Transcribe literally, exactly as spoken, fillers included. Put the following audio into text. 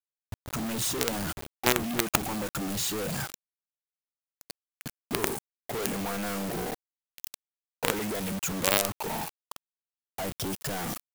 tumeshare, wewe ujue tu kwamba tumeshare. Do, kweli mwanangu, Oliga ni mchumba wako. Hakika